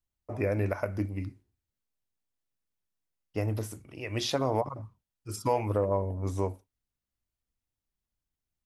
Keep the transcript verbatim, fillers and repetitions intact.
يعني لحد كبير. يعني بس يعني مش شبه بعض. السمر اه بالظبط.